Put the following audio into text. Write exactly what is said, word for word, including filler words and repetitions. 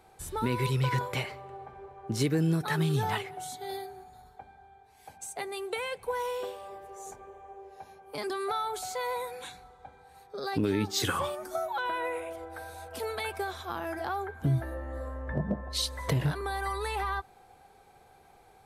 巡り巡って自分のためになる。無一郎、うん、知ってる。